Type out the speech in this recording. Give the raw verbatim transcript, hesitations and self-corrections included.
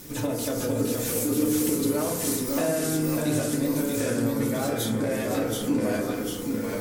Portugal, Portugal, exatamente, obrigados,